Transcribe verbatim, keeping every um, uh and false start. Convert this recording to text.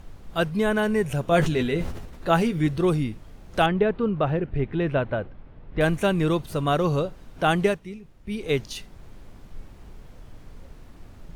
अज्ञानाने झपाटलेले काही विद्रोही तांड्यातून बाहेर फेकले जातात. त्यांचा निरोप समारोह तांड्यातील पी एच